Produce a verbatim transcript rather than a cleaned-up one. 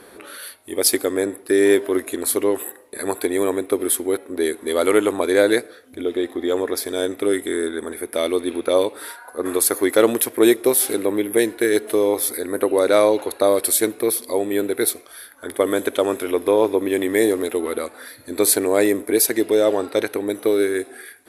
Y básicamente porque nosotros hemos tenido un aumento de presupuesto de, de valor en los materiales, que es lo que discutíamos recién adentro y que le manifestaba a los diputados. Cuando se adjudicaron muchos proyectos en dos mil veinte, estos, el metro cuadrado costaba ochocientos a un millón de pesos. Actualmente estamos entre los dos, dos millones y medio el metro cuadrado. Entonces no hay empresa que pueda aguantar este aumento de,